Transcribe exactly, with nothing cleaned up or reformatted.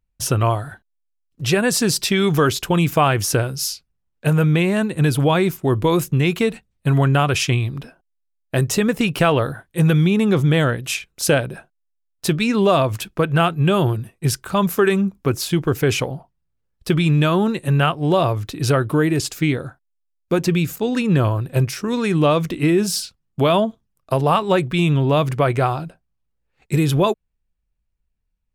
S and R. Genesis two verse twenty-five says, "And the man and his wife were both naked and were not ashamed." And Timothy Keller, in The Meaning of Marriage, said, "To be loved but not known is comforting but superficial. To be known and not loved is our greatest fear. But to be fully known and truly loved is, well, a lot like being loved by God. It is what